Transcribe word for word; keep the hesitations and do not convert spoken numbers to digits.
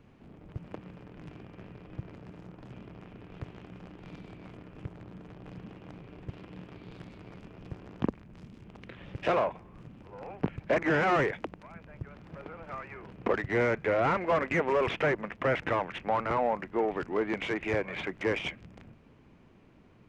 Hello. Hello? Edgar, how are you? Fine, thank you, Mister President. How are you? Pretty good. Uh, I'm going to give a little statement at the press conference tomorrow, and I wanted to go over it with you and see if you had any suggestions.